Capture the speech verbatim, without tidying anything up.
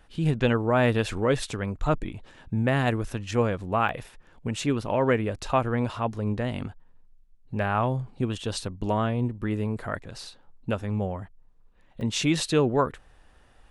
He had been a riotous, roistering puppy, mad with the joy of life, when she was already a tottering, hobbling dame. Now he was just a blind, breathing carcass, nothing more. And she still worked.